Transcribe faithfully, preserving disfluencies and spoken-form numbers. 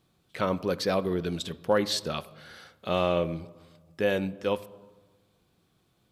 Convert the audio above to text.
complex algorithms to price stuff, um, then they'll